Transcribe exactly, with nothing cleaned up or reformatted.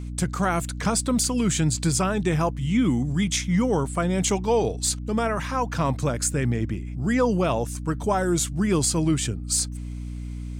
to craft custom solutions designed to help you reach your financial goals, no matter how complex they may be. Real wealth requires real solutions.